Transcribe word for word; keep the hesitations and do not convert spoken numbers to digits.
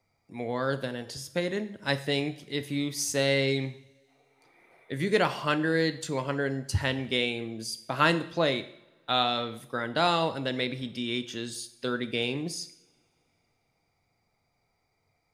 more than anticipated. I think if you say if you get one hundred to one hundred ten games behind the plate of Grandal, and then maybe he D Hs thirty games,